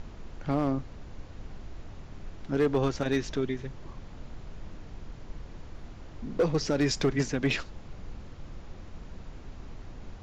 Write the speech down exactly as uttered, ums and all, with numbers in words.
हाँ, अरे बहुत सारी स्टोरीज है। बहुत सारी स्टोरीज है अभी।